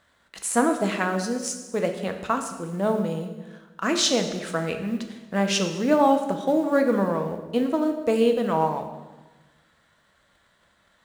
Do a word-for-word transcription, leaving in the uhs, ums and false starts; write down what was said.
At some of the houses, where they can't possibly know me, I shan't be frightened, and I shall reel off the whole rigmarole, envelope, babe, and all.